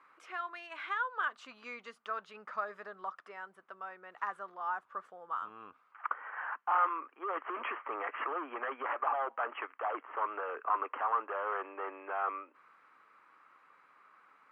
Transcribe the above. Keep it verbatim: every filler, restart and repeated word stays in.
Tell me, how much are you just dodging COVID and lockdowns at the moment as a live performer? Mm. Um, yeah, it's interesting actually. You know, you have a whole bunch of dates on the on the calendar, and then um,